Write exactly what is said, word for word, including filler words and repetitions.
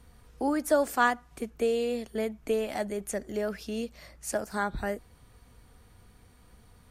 Uico-faat tite lente an i calh lio hi zohhna hmanh.